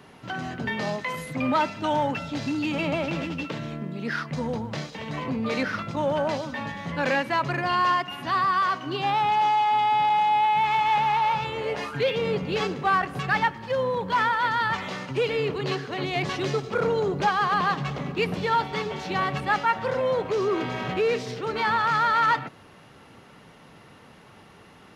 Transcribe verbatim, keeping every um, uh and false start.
Но в суматохе дней нелегко, нелегко разобраться в ней. Сидит январская вьюга, и ливни хлещут упруго, и звезды мчатся по кругу, и шумят.